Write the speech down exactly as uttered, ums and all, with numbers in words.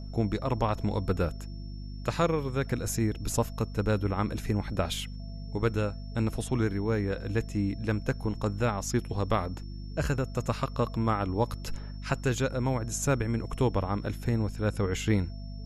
قوم بأربعة مؤبدات. تحرر ذاك الأسير بصفقة تبادل عام ألفين وأحد عشر، وبدأ أن فصول الرواية التي لم تكن قد ذاع صيتها بعد أخذت تتحقق مع الوقت، حتى جاء موعد السابع من أكتوبر عام ألفين وثلاثة وعشرين